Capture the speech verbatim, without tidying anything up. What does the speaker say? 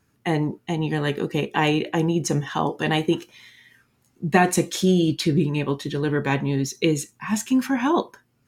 and, and you're like, okay, I, I need some help. And I think that's a key to being able to deliver bad news is asking for help.